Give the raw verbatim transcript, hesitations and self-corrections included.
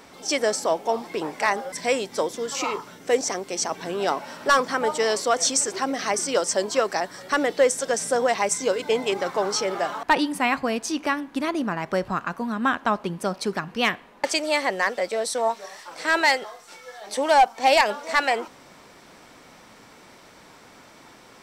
借着手工饼干可以走出去分享给小朋友，让他们觉得说其实他们还是有成就感，他们对这个社会还是有一点点的贡献的。北英三会志刚今仔日嘛来陪伴阿公阿嬷到顶做手工饼。今天很难得，就是说他们除了培养他们